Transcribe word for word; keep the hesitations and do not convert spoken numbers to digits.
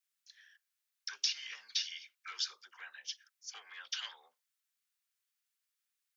The T N T blows up the granite, forming a tunnel.